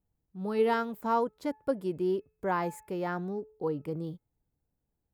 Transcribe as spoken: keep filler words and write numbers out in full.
ꯃꯣꯏꯔꯥꯡꯐꯥꯎ ꯆꯠꯄꯒꯤꯗꯤ price ꯀꯌꯥꯃꯨꯛ ꯑꯣꯏꯒꯅꯤ?